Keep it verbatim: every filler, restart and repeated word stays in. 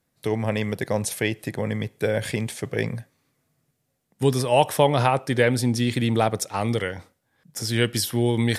Darum habe ich immer den ganzen Freitag, den ich mit dem Kind verbringe. Wo das angefangen hat, in dem Sinne sich in deinem Leben zu ändern. Das ist etwas, was mich